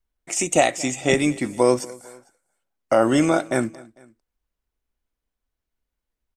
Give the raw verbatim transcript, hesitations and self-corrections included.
Maxi taxis heading to both Arima and